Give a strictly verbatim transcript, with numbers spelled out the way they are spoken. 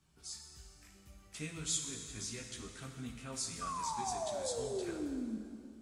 Taylor Swift has yet to accompany Kelce on his visit to his hometown.